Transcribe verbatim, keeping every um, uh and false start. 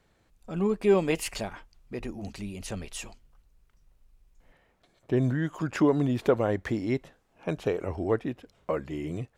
Og nu er Geomets klar med det ugentlige intermezzo. Den nye kulturminister var i P et. Han taler hurtigt og længe.